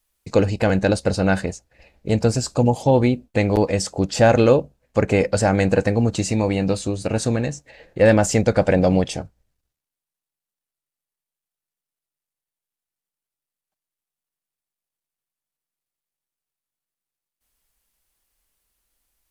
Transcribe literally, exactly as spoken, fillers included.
psicológicamente a los personajes. Y entonces como hobby tengo escucharlo porque, o sea, me entretengo muchísimo viendo sus resúmenes y además siento que aprendo mucho.